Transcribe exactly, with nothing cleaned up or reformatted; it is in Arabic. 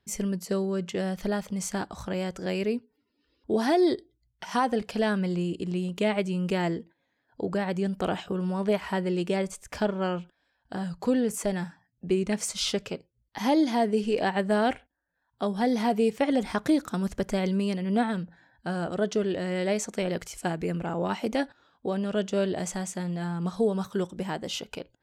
يصير متزوج ثلاث نساء أخريات غيري. وهل هذا الكلام اللي اللي قاعد ينقال وقاعد ينطرح والمواضيع هذا اللي قاعد تتكرر كل سنة بنفس الشكل، هل هذه أعذار أو هل هذه فعلا حقيقة مثبتة علميا أنه نعم رجل لا يستطيع الاكتفاء بامرأة واحدة وأنه رجل أساسا ما هو مخلوق بهذا الشكل؟